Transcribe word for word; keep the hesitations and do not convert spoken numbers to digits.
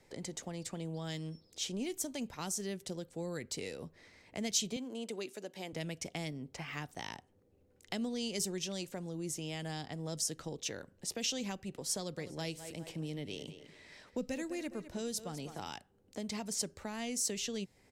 into twenty twenty-one, she needed something positive to look forward to, and that she didn't need to wait for the pandemic to end to have that. Emily is originally from Louisiana and loves the culture, especially how people celebrate life and community. What better way to propose, Bonnie thought, than to have a surprise socially